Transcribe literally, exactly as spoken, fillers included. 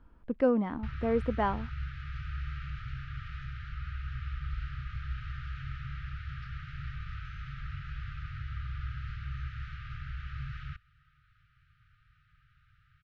But go now, there is the bell.